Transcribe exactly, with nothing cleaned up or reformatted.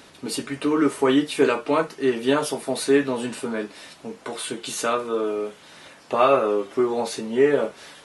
Mais c'est plutôt le foyer qui fait la pointe et vient s'enfoncer dans une femelle. Donc pour ceux qui ne savent euh, pas, euh, vous pouvez vous renseigner.